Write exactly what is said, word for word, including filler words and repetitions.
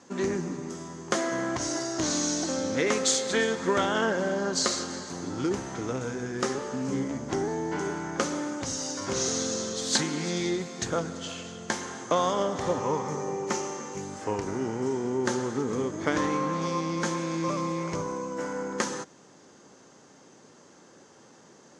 do makes the grass look like new. See it touch a heart for the pain.